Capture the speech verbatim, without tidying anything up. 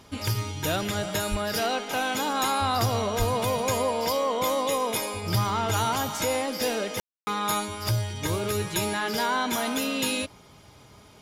दम दम रटना हो माला छे घटना गुरुजी ना नामनी